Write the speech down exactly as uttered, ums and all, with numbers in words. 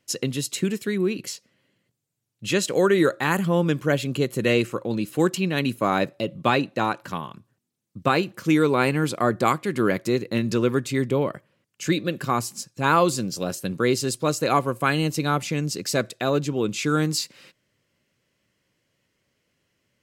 in just two to three weeks. Just order your at-home impression kit today for only fourteen ninety-five at Byte dot com. Byte clear liners are doctor-directed and delivered to your door. Treatment costs thousands less than braces, plus they offer financing options, accept eligible insurance.